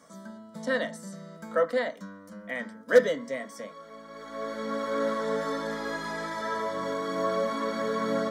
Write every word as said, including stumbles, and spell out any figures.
tennis, croquet, and ribbon dancing.